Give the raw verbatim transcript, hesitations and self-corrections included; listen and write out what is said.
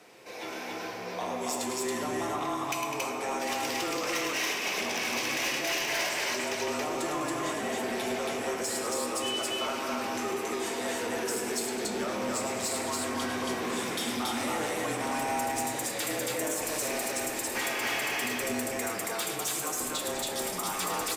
Always twisted on my arm, I gotta get through it. That's what I'm doing. Never give up, never slow till I find my groove. Never switch to the nose, I just wanna move. Keep my head when I ask, get the best, best, best. Keep myself in church, keep my heart.